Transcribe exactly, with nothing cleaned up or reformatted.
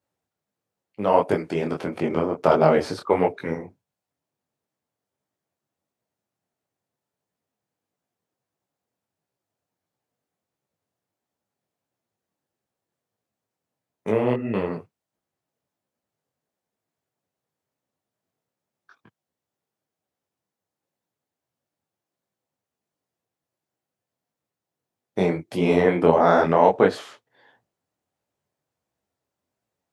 No, te entiendo, te entiendo total. A veces como que mm, entiendo. Ah, no, pues